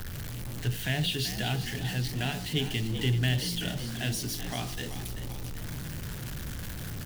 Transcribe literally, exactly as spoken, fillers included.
The fascist doctrine has not taken de Maistre as its prophet.